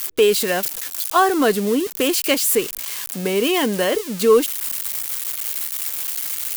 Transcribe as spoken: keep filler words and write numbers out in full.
پیش رفت اور مجموعی پیشکش سے میرے اندر جوش